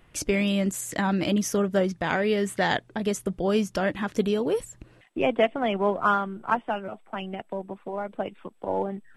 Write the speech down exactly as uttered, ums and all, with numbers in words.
experience um, any sort of those barriers that I guess the boys don't have to deal with? Yeah, definitely. Well, um, I started off playing netball before I played football, and